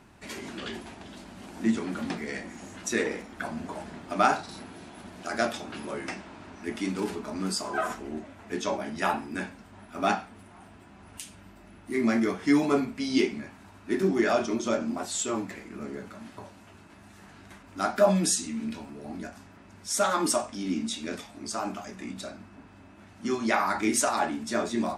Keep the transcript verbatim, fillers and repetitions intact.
呢種咁嘅即係感覺係咪？大家同類，你見到佢咁樣受苦，你作為人咧係咪？英文叫 human being 啊，你都會有一種所謂物傷其類嘅感覺。嗱，今時唔同往日，三十二年前嘅唐山大地震，要廿幾三十年之後先話